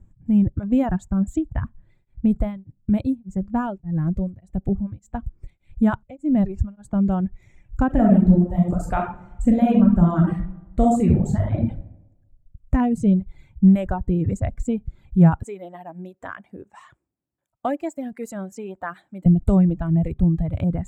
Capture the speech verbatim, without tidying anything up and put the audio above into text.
niin mä vierastan sitä, miten me ihmiset vältellään tunteista puhumista. Ja esimerkiksi mä nostan tuon kateuden tunteen, koska se leimataan tosi usein täysin negatiiviseksi ja siinä ei nähdä mitään hyvää. Oikeastihan kyse on siitä, miten me toimitaan eri tunteiden edessä.